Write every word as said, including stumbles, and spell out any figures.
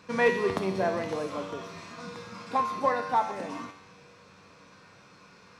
The major league teams have regulations like this. Come support us, Copperhead.